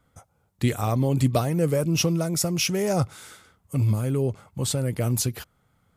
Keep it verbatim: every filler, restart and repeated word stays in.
Die Arme und die Beine werden schon langsam schwer, und Milo muss seine ganze